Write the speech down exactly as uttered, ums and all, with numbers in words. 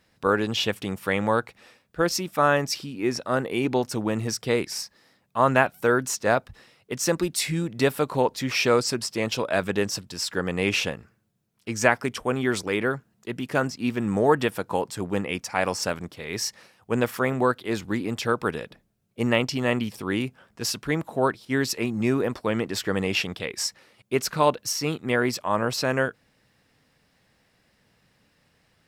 burden-shifting framework, Percy finds he is unable to win his case. On that third step, it's simply too difficult to show substantial evidence of discrimination. Exactly twenty years later, it becomes even more difficult to win a Title seven case when the framework is reinterpreted. In nineteen ninety-three, the Supreme Court hears a new employment discrimination case. It's called Saint Mary's Honor Center